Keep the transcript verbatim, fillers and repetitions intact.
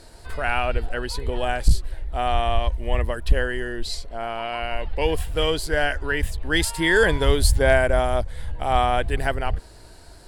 proud of every single last uh, one of our terriers, uh, both those that raced, raced here and those that uh, uh, didn't have an opportunity.